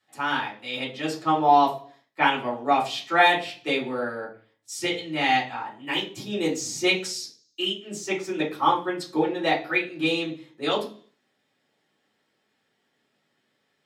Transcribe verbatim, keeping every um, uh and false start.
time. They had just come off kind of a rough stretch. They were sitting at uh, nineteen and six, eight and six in the conference, going to that Creighton game. They ultimately